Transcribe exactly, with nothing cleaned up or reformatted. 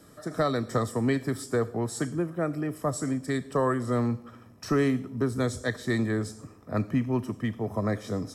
Practical and transformative step will significantly facilitate tourism, trade, business exchanges, and people-to-people connections.